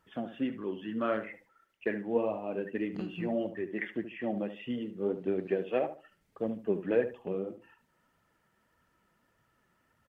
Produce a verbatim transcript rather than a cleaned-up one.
sensible aux images qu'elle voit à la télévision mmh. des destructions massives de Gaza, comme peuvent l'être euh,